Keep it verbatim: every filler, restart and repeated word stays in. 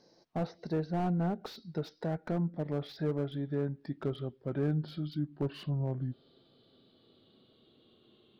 Els tres ànecs destaquen per les seves idèntiques aparences i personalitat.